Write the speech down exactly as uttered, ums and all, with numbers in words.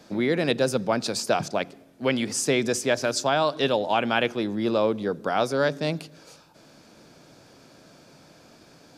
weird, and it does a bunch of stuff. Like when you save the C S S file, it'll automatically reload your browser, I think.